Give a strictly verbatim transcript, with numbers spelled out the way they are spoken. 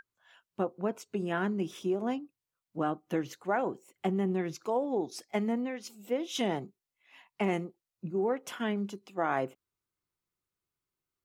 But what's beyond the healing? Well, there's growth, and then there's goals, and then there's vision. And your time to thrive